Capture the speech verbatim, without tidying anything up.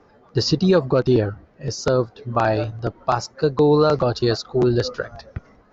The City of Gautier is served by the Pascagoula-Gautier School District.